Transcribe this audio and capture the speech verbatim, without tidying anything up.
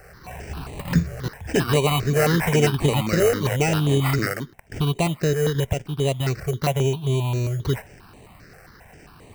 Dovrà richiamare sono tante le partite che abbiamo affrontato in questo